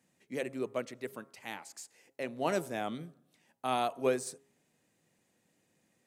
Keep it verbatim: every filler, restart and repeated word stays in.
You had to do a bunch of different tasks. And one of them uh, was